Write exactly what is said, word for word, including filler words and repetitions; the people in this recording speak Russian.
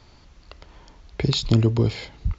песня любовь